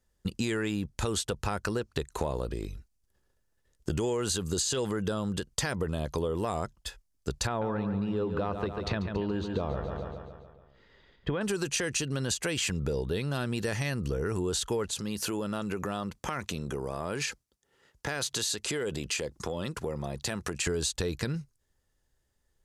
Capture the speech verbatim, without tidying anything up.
an eerie post-apocalyptic quality. The doors of the silver-domed tabernacle are locked. The towering neo-Gothic temple is dark. To enter the church administration building, I meet a handler who escorts me through an underground parking garage, past a security checkpoint where my temperature is taken.